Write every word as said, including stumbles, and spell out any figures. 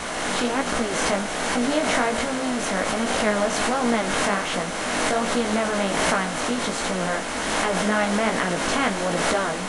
She had pleased him, and he had tried to amuse her in a careless, well-meant fashion, though he had never made fine speeches to her, as nine men out of ten would have done.